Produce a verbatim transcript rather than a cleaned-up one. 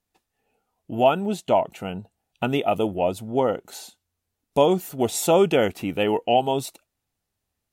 One was doctrine, and the other was works. Both were so dirty they were almost